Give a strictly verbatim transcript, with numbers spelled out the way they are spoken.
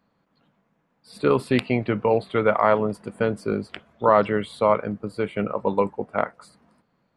Still seeking to bolster the island's defences, Rogers sought imposition of a local tax.